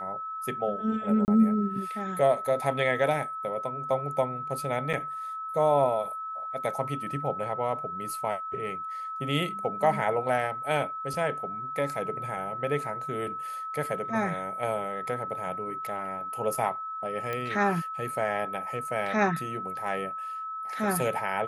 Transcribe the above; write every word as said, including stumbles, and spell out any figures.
ช้าสิบโมงอือะไรประมาณเนี้ยมค่ะก็ก็ทำยังไงก็ได้แต่ว่าต้องต้องต้องเพราะฉะนั้นเนี่ยก็แต่ความผิดอยู่ที่ผมนะครับเพราะว่าผมมิสไฟล์เองทีนี้ผมก็หาโรงแรมเออไม่ใช่ผมแก้ไขโดยปัญหาไม่ได้ค้างคืนแก้ไขโดยปัญหาค่ะเอ่อแก้ไขปัญหาโดยการโทรศัพท์ไปให้ค่ะให้แฟนนะให้แฟนที่ค่ะอยู่เมืองไทยอะเสิร์ชค่ะหา